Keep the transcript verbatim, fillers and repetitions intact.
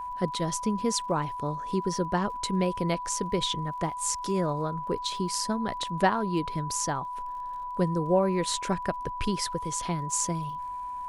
Adjusting his rifle, he was about to make an exhibition of that skill on which he so much valued himself, when the warrior struck up the piece with his hand, saying,